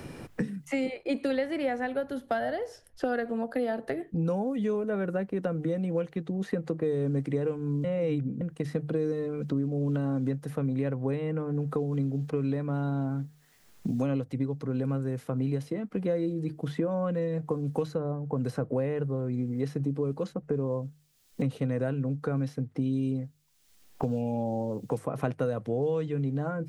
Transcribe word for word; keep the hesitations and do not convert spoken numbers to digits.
Sí, ¿y tú les dirías algo a tus padres sobre cómo criarte? No, yo la verdad que también, igual que tú, siento que me criaron bien y que siempre eh, tuvimos un ambiente familiar bueno, nunca hubo ningún problema. Bueno, los típicos problemas de familia siempre que hay discusiones con cosas, con desacuerdos y, y ese tipo de cosas, pero en general nunca me sentí como con fa- falta de apoyo ni nada.